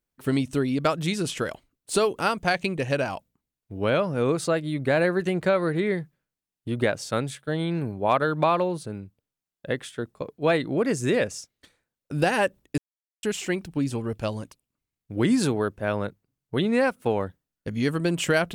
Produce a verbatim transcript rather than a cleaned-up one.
from E three about Jesus Trail. So I'm packing to head out. Well, it looks like you got everything covered here. You got sunscreen, water bottles, and extra clo- Wait, what is this? That is extra strength weasel repellent. Weasel repellent? What do you need that for? Have you ever been trapped